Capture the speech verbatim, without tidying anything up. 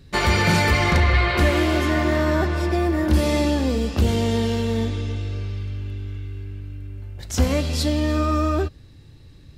Protection